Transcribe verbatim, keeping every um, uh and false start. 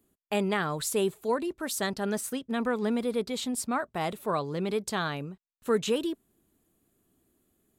And now save forty percent on the Sleep Number limited edition smart bed for a limited time. For J D